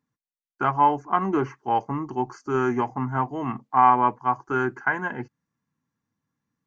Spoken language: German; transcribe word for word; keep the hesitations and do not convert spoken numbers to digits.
Darauf angesprochen, druckste Jochen herum, aber brachte keine echte